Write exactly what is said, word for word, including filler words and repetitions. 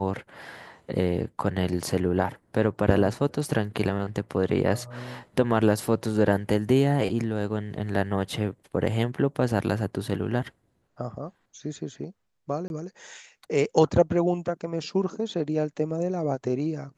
mejor eh, con el celular. Pero para las fotos tranquilamente podrías tomar las fotos durante el día y luego en, en la noche, por ejemplo, pasarlas a tu celular. Ajá, sí, sí, sí. Vale, vale. Eh, otra pregunta que me surge sería el tema de la batería.